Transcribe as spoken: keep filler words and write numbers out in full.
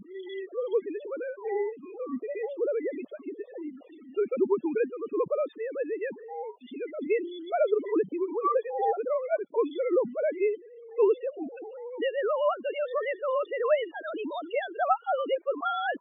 Desde luego, Antonio Soler, los héroes anónimos que han trabajado de forma